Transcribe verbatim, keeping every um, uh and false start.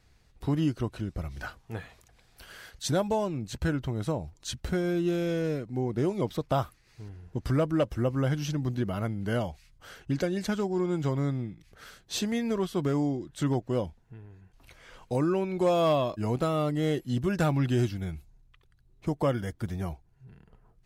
부디 그렇길 바랍니다. 네. 지난번 집회를 통해서 집회에 뭐 내용이 없었다. 음. 뭐 블라블라 블라블라 해주시는 분들이 많았는데요. 일단 일 차적으로는 저는 시민으로서 매우 즐겁고요. 음. 언론과 여당의 입을 다물게 해주는 효과를 냈거든요. 음.